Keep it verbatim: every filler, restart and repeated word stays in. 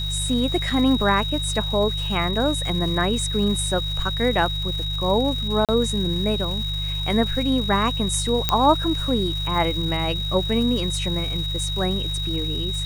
See the cunning brackets to hold candles, and the nice green silk puckered up with the gold rose in the middle, and the pretty rack and stool all complete, added Meg, opening the instrument and displaying its beauties.